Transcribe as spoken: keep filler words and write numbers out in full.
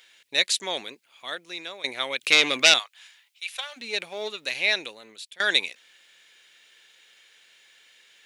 Next moment, hardly knowing how it came about, he found he had hold of the handle and was turning it.